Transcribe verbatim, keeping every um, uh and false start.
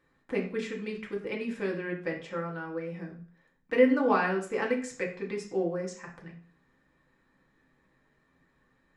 think we should meet with any further adventure on our way home, but in the wilds the unexpected is always happening.